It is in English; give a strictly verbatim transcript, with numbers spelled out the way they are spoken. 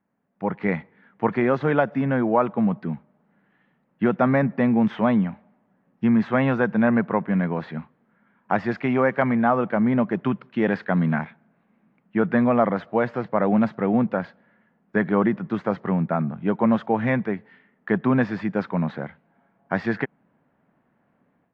¿Por qué? Porque yo soy latino igual como tú. Yo también tengo un sueño, y mi sueño es de tener mi propio negocio. Así es que yo he caminado el camino que tú quieres caminar. Yo tengo las respuestas para unas preguntas de que ahorita tú estás preguntando. Yo conozco gente que tú necesitas conocer. Así es que